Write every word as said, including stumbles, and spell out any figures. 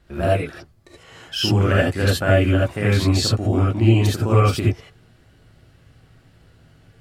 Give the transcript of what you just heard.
värillä. Suurlähettiläs Päivälä Helsingissä puhunut Niinistö korosti,